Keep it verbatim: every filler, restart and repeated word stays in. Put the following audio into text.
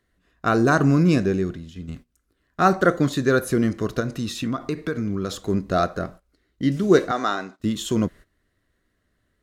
all'armonia delle origini. Altra considerazione importantissima e per nulla scontata. I due amanti sono